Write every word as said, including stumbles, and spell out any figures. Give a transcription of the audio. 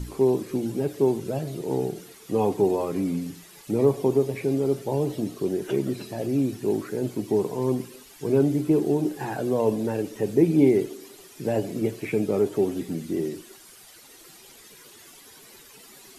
خشونت و وضع و ناگواری، اینا رو خدا قشنگ داره باز میکنه خیلی صریح روشن تو قرآن. اونم دیگه اون اعلی مرتبه وضعیتشون داره توضیح میده.